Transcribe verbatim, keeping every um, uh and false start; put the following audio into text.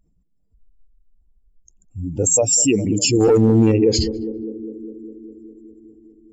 Да совсем ничего не умеешь.